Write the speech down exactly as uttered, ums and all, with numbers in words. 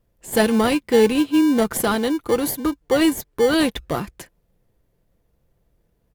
سرمایہ کٲری ہنٛدۍ نقصانن کوٚرس بہٕ پٔزۍ پٲٹھۍ پتھ۔